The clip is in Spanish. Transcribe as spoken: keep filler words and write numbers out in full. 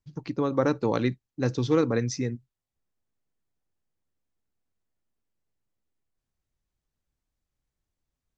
un poquito más barato, vale, las dos horas valen cien.